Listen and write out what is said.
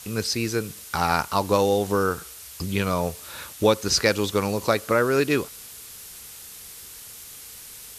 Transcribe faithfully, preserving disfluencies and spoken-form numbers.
in the season. Uh, I'll go over, you know, what the schedule is going to look like, but I really do.